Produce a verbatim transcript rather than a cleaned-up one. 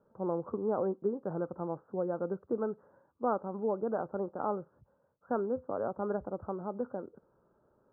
honom sjunga. Och det är inte heller för att han var så jävla duktig, men bara att han vågade, att han inte alls skämdes för det. Att han berättade att han hade skäm-